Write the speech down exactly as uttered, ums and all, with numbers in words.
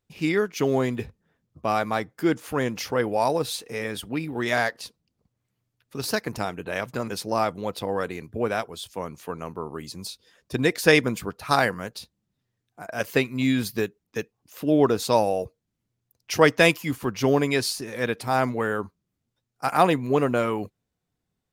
here, joined by my good friend Trey Wallace as we react for the second time today. I've done this live once already, and boy, that was fun for a number of reasons. To Nick Saban's retirement, I think news that that floored us all. Trey, thank you for joining us at a time where I don't even want to know